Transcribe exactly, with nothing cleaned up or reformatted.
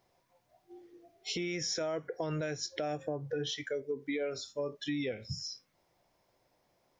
He served on the staff of the Chicago Bears for three years.